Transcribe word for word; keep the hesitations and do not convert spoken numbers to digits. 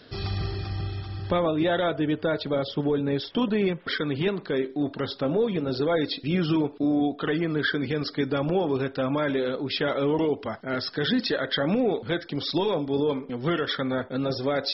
Павел, я радий вітати вас у вольній студії. Шенгенкой у простомов'ї називають візу у країни шенгенської дамови, гэта амаль уся Європа. Скажіть, а чому гэткім словом було вирішено назвати